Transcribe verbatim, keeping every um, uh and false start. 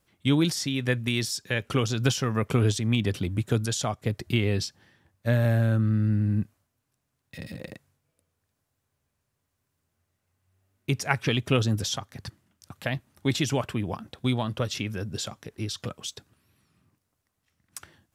you will see that this uh, closes, the server closes immediately because the socket is um, uh, it's actually closing the socket, okay? Which is what we want. We want to achieve that the socket is closed.